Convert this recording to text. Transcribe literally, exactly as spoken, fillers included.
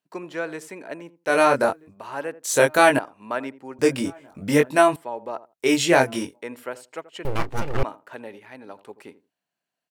ꯀꯨꯝꯖꯥ ꯂꯤꯁꯤꯡ ꯑꯅꯤ ꯇꯔꯥꯗ ꯚꯥꯔꯠ ꯁꯔꯀꯥꯔꯅ ꯃꯅꯤꯄꯨꯔꯗꯒꯤ ꯚꯤꯌꯦꯠꯅꯥꯝ ꯐꯥꯎꯕ ꯑꯦꯁꯤꯌꯥꯒꯤ ꯏꯟꯐ꯭ꯔꯥꯁ꯭ꯇ꯭ꯔꯛꯆꯔ ꯑꯃ ꯈꯟꯅꯔꯤ ꯍꯥꯏꯅ ꯂꯥꯎꯊꯣꯛꯈꯤ꯫